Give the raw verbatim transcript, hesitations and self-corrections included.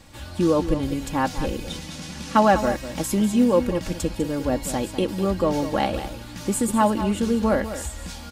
you open a new tab page. However, as soon as you open a particular website, it will go away. This is how it usually works.